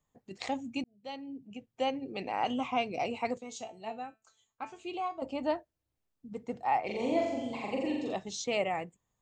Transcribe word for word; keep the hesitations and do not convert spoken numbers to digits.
بتخاف جدا جدا من اقل حاجه، اي حاجه فيها شقلبه. عارفه في لعبه كده بتبقى اللي هي في الحاجات اللي بتبقى في الشارع دي،